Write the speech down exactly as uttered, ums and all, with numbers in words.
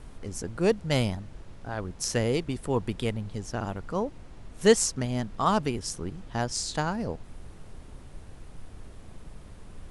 is a good man, I would say before beginning his article. This man obviously has style.